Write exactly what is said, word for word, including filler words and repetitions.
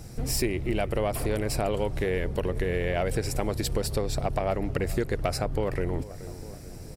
Sí, y la aprobación es algo que por lo que a veces estamos dispuestos a pagar un precio que pasa por renunciar.